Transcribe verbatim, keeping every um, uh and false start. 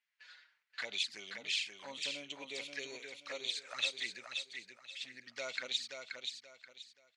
karıştırılmış. on sene önce bu defteri karış, açtıydık, açtıydık. Şimdi bir daha karış, daha karış, daha karış.